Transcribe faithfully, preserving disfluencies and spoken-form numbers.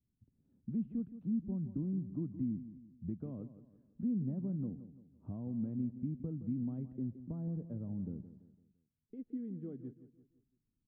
We should keep on doing good deeds because we never know how many people we might inspire around us. If you enjoyed this